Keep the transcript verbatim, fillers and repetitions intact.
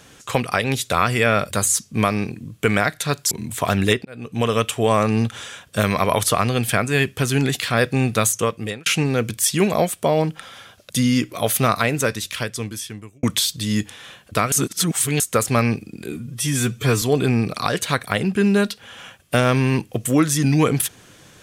kommt eigentlich daher, dass man bemerkt hat, vor allem Late-Night-Moderatoren, ähm, aber auch zu anderen Fernsehpersönlichkeiten, dass dort Menschen eine Beziehung aufbauen, die auf einer Einseitigkeit so ein bisschen beruht, die dazu führt, dass man diese Person in den Alltag einbindet, ähm, obwohl sie nur im